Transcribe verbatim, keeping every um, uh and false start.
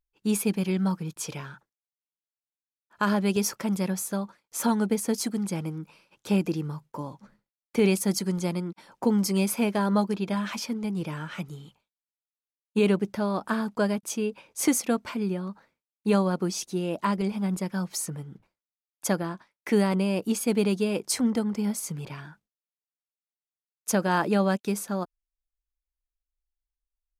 이세벨을 먹을지라. 아합에게 속한 자로서 성읍에서 죽은 자는 개들이 먹고 들에서 죽은 자는 공중의 새가 먹으리라 하셨느니라 하니, 예로부터 아합과 같이 스스로 팔려 여호와 보시기에 악을 행한 자가 없음은 저가 그 안에 이세벨에게 충동되었음이라. 저가 여호와께서